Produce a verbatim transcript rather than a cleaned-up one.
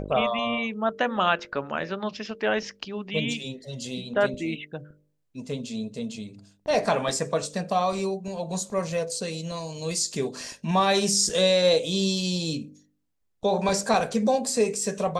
e Tá. de matemática, mas eu não sei se eu tenho a skill de Entendi, entendi, entendi. estatística. Entendi, entendi. É, cara, mas você pode tentar aí algum- alguns projetos aí no, no Skill. Mas, é, e. Pô, mas, cara, que bom que você, que você trabalha.